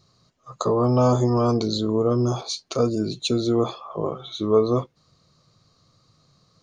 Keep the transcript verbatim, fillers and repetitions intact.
Hakaba n'aho impande ziburana zitagize icyo zibaza.